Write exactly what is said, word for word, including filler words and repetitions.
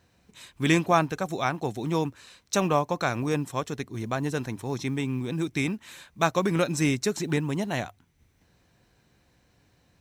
Vì liên quan tới các vụ án của Vũ Nhôm, trong đó có cả nguyên Phó Chủ tịch Ủy ban Nhân dân Thành phố Hồ Chí Minh Nguyễn Hữu Tín, bà có bình luận gì trước diễn biến mới nhất này ạ?